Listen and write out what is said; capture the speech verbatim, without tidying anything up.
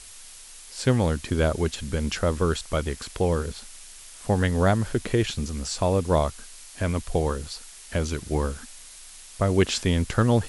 similar to that which had been traversed by the explorers, forming ramifications in the solid rock and the pores, as it were, by which the internal